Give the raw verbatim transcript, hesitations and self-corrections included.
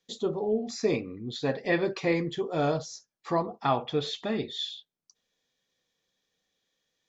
of all things that ever came to Earth from outer space.